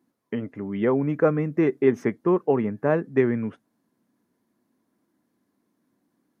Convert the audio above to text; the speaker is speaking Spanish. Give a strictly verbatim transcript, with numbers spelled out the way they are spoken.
Incluía únicamente el sector oriental de Venustiano.